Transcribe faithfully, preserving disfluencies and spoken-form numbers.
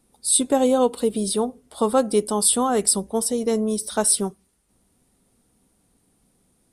supérieur aux prévisions, provoque des tensions avec son conseil d'administration.